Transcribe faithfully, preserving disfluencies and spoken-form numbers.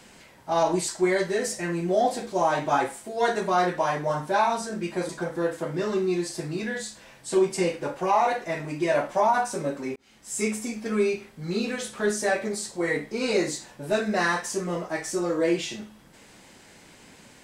Uh, we squared this and we multiply by four divided by one thousand because we convert from millimeters to meters. So we take the product and we get approximately sixty-three meters per second squared is the maximum acceleration.